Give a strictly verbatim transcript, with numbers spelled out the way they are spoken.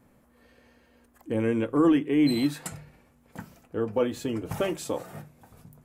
And in the early eighties, everybody seemed to think so.